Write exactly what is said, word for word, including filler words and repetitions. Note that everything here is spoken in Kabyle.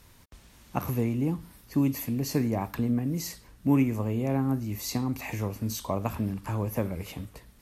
Aqbayli tuwi-d fell-as ad yeɛqel iman-is mi ur yebɣi ara ad yefsi am teḥjurt n sskeṛ daxel n lqahwa taberkant.